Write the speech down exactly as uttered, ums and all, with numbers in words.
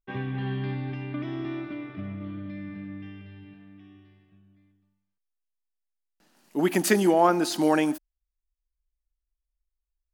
We continue on this morning